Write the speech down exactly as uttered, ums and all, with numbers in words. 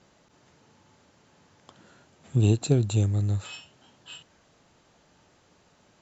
ветер демонов